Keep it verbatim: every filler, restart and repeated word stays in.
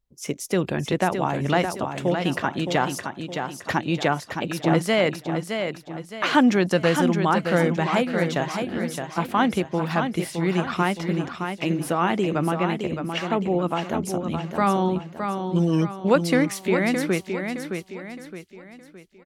Sit still, don't do that while you're late. Stop talking, can't you just, can't you just, can't you just, X, Y, Z. Hundreds of those little micro behaviour adjustments. I find people have this really heightened anxiety of, am I going to get in trouble? Have I done something wrong? What's your experience with